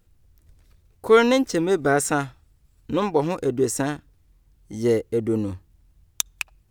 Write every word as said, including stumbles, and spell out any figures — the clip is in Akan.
Kor ne nkyɛmu ebiasa no mbɔho aduasa yɛ eduonu.